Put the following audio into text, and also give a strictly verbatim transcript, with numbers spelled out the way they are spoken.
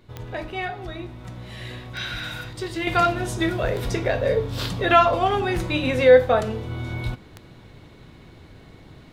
I can't wait to take on this new life together. It won't always be easy or fun.